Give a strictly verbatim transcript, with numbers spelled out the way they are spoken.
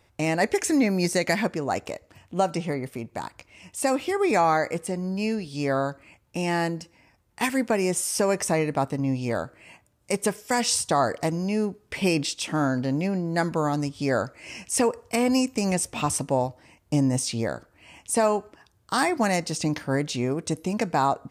And I picked some new music. I hope you like it. Love to hear your feedback. So here we are. It's a new year, and everybody is so excited about the new year. It's a fresh start, a new page turned, a new number on the year. So anything is possible in this year. So I want to just encourage you to think about